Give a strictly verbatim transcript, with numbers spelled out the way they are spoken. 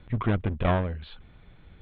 You grab the dollars.